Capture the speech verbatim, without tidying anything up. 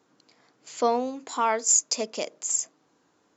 Phone parts tickets.